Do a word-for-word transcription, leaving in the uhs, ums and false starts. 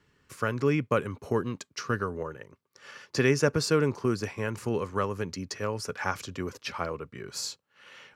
Friendly but important trigger warning. Today's episode includes a handful of relevant details that have to do with child abuse.